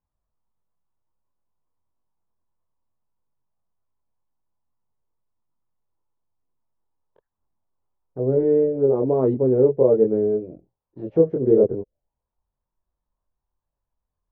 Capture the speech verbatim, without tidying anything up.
저희는 아마 이번 여름방학에는 이제 취업 준비 같은